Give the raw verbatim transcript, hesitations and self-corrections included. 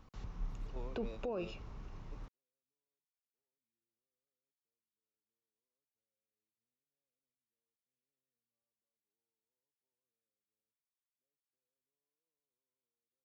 Тупой.